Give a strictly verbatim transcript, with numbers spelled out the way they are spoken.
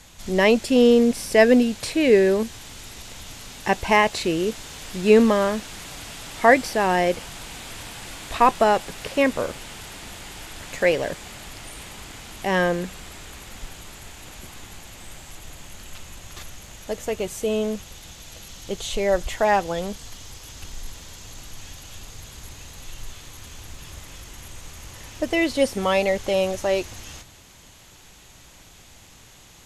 nineteen seventy-two Apache Yuma hardside pop-up camper trailer. Um, looks like it's seen its share of traveling. But there's just minor things like